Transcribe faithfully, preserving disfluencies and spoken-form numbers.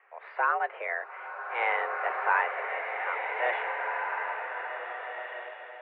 solid here and the size of this composition.